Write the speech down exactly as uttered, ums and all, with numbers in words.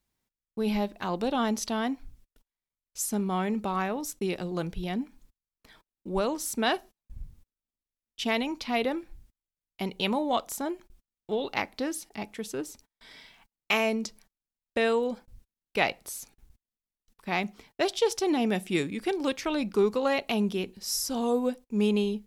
We have Albert Einstein, Simone Biles, the Olympian, Will Smith, Channing Tatum, and Emma Watson, all actors, actresses, and Bill Gates. Okay, that's just to name a few. You can literally Google it and get so many